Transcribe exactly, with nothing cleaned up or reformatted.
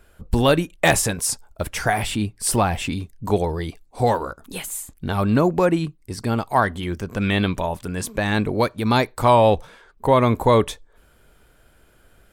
bloody essence of trashy, slashy, gory horror. Yes. Now, nobody is going to argue that the men involved in this band are what you might call, quote-unquote,